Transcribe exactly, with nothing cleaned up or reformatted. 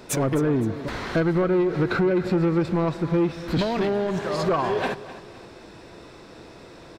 I believe. Everybody, the creators of this masterpiece, Morning, Sean Scott.